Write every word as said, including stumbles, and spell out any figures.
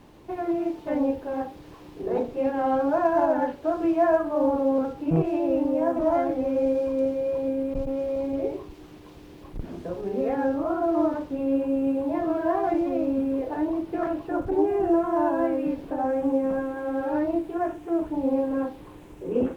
Вишенька натирала, чтоб я волки не брали, чтоб я волки не брали, а не тёрчук не на витания, а не тёрчук не на витания.